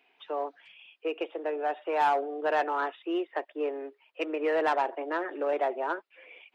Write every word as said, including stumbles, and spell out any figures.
hecho eh, que Senda Viva sea un gran oasis aquí en, en medio de la Bardena, lo era ya.